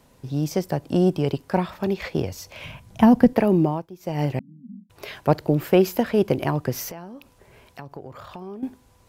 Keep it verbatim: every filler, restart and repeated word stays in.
Jesus, dat U deur die krag van die Gees elke traumatiese herinnering wat kom vestig het in elke sel, elke orgaan,